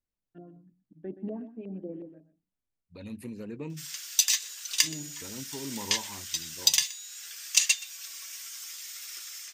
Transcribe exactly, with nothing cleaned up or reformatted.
بتنام فين غالبا؟ بنام فين غالبا؟ مم. بنام فوق المروحة عشان الراحة.